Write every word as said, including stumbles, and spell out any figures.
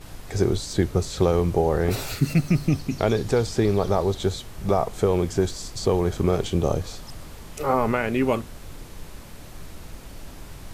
because it was super slow and boring. And it does seem like that was just, that film exists solely for merchandise. Oh man, you want